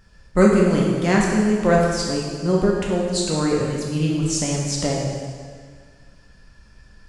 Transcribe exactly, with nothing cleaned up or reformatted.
Brokenly, gaspingly, breathlessly, Milburgh told the story of his meeting with Sam Stay.